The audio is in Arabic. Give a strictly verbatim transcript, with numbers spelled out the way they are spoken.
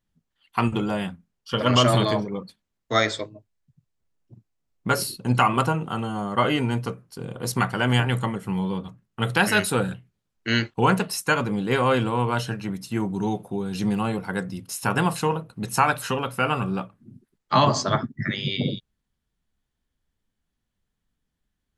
الحمد لله يعني طب ما شغال بقاله شاء سنتين الله. دلوقتي. كويس والله. بس انت عامة انا رأيي ان انت ت- اسمع كلامي يعني وكمل في الموضوع ده. انا كنت عايز اسألك امم. سؤال. امم. هو انت بتستخدم الاي اي اللي هو بقى شات جي بي تي وجروك وجيميناي والحاجات دي بتستخدمها في شغلك؟ بتساعدك في شغلك فعلا ولا لا؟ اه الصراحه يعني